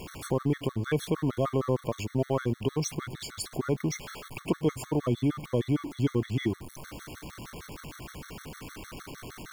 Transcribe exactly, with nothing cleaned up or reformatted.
αφορμή τον δεύτερο μεγάλο εορτασμό εντός του εκκλησιαστικού έτους του τότε εφόρου Αγίου του Αγίου Γεωργίου.